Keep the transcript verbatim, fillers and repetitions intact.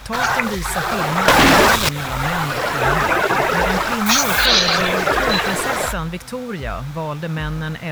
Taken visar skillnaden mellan män och kvinnor. Medan kvinnor föredrog tronprinsessan Victoria valde männen